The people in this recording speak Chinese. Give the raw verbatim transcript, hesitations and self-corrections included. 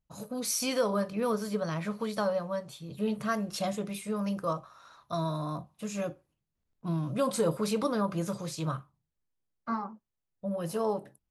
呼吸的问题，因为我自己本来是呼吸道有点问题，因为它你潜水必须用那个，嗯、就是嗯用嘴呼吸，不能用鼻子呼吸嘛。嗯，我就